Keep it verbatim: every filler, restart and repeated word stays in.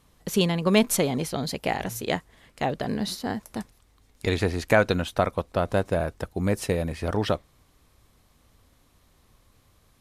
siinä niin kuin metsäjänis on se kärsijä käytännössä. Että. Eli se siis käytännössä tarkoittaa tätä, että kun metsäjänis ja rusa